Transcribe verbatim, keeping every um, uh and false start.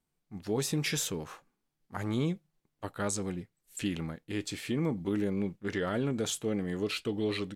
восемь часов они показывали фильмы. И эти фильмы были, ну, реально достойными. И вот что гложет